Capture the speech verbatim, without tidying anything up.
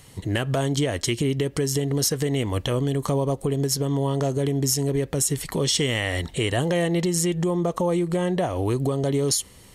Nabbanji akiikiridde President Museveni mu tabamiruka w'abakulembeze b'amawanga agali mu bizinga bya Pacific Ocean era nga yaniriziddwa omubaka wa Uganda ow'eggwanga lya